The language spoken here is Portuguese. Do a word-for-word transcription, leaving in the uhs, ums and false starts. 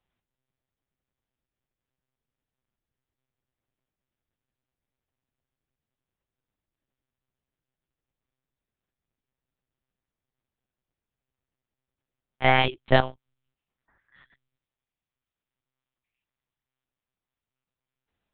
É, então.